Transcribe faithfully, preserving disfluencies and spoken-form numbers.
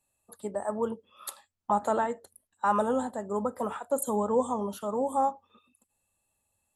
كده اول ما طلعت، عملوا لها تجربة، كانوا حتى صوروها ونشروها